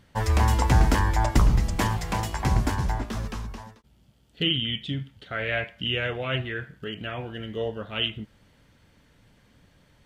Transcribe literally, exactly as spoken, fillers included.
Hey YouTube, Kayak D I Y here. Right now we're going to go over how you can